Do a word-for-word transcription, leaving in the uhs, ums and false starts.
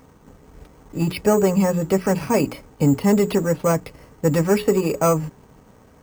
Each building has a different height, intended to reflect the diversity of